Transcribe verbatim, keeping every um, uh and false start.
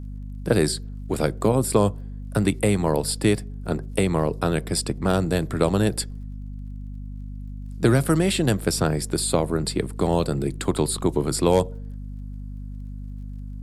That is, without God's law, and the amoral state and amoral anarchistic man then predominate. The Reformation emphasized the sovereignty of God and the total scope of his law.